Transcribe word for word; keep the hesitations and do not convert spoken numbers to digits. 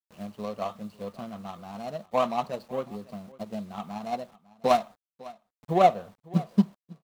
Angelo Dawkins heel turn, I'm not mad at it. Or a Montez Ford heel turn, again, not mad at it. But whoever,